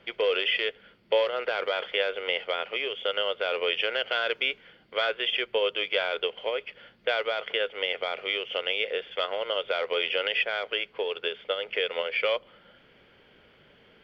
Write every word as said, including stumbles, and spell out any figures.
بارش باران در برخی از محورهای استان آذربایجان غربی، وزش باد و گرد و خاک در برخی از محورهای استانهای اصفهان، آذربایجان شرقی، کردستان، کرمانشاه